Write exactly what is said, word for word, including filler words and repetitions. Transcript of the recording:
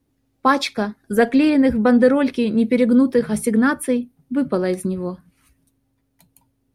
Пачка заклеенных в бандерольки неперегнутых ассигнаций выпала из него.